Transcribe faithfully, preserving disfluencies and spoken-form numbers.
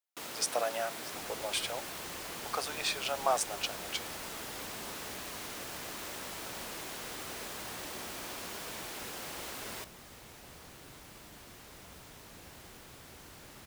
ze staraniami, z dokładnością, okazuje się, że ma znaczenie, czyli